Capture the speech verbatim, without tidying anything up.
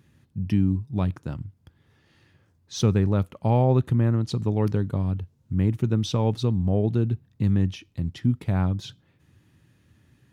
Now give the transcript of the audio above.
do like them. So they left all the commandments of the Lord their God, made for themselves a molded image and two calves,